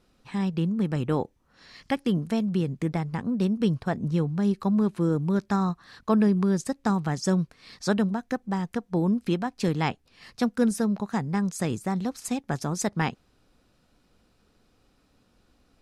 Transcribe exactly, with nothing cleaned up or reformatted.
hai đến mười bảy độ. Các tỉnh ven biển từ Đà Nẵng đến Bình Thuận nhiều mây, có mưa vừa mưa to, có nơi mưa rất to và dông. Gió Đông Bắc cấp ba, cấp bốn, phía Bắc trời lạnh. Trong cơn dông có khả năng xảy ra lốc sét và gió giật mạnh.